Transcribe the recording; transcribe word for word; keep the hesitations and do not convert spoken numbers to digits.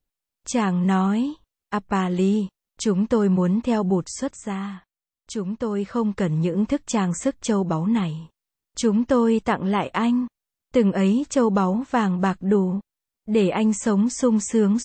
Chàng nói, Apali, chúng tôi muốn theo Bụt xuất gia. Chúng tôi không cần những thức trang sức châu báu này. Chúng tôi tặng lại anh từng ấy châu báu vàng bạc đủ để anh sống sung sướng